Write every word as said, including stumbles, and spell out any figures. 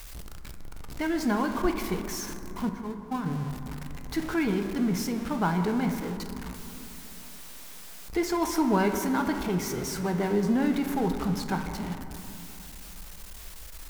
There is now a quick fix, Control one, to create the missing provider method. This also works in other cases where there is no default constructor.